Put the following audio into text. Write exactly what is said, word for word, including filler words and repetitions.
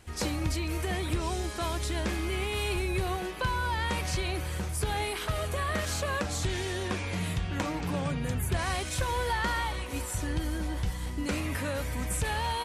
紧紧地拥抱着你，拥抱爱情最好的奢侈。如果能再重来一次，宁可不曾